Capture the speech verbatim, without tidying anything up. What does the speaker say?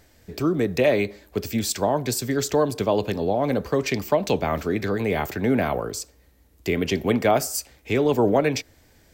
through midday, with a few strong to severe storms developing along an approaching frontal boundary during the afternoon hours. Damaging wind gusts, hail over one inch